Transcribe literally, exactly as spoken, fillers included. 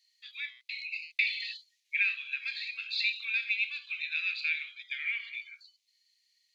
grados la máxima, cinco la mínima con heladas agrometeorológicas.